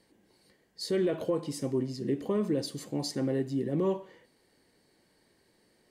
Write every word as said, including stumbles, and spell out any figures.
Seule la croix qui symbolise l'épreuve, la souffrance, la maladie et la mort